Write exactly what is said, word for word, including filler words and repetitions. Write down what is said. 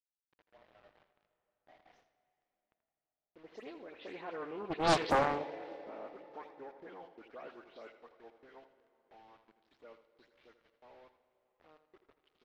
In this video, we're going to show you how to remove and reinstall uh, the front door panel, the driver's side front door panel on the two thousand six Chevy Impala. Uh,